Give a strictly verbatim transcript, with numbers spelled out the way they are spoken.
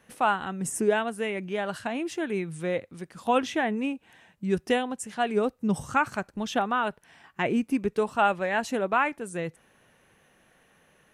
המסוים הזה יגיע לחיים שלי, ו- וככל שאני יותר מצליחה להיות נוכחת, כמו שאמרת, הייתי בתוך ההוויה של הבית הזה.